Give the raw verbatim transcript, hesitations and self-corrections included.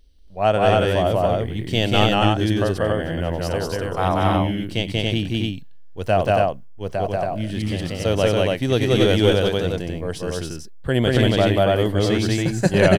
Why did Why they fly, fly over? You, you cannot not do this program if you're on steroids. Wow. You, you can't, can't compete without without without without. You just can't. So like, so like if you look at U S weightlifting versus pretty much anybody overseas, yeah,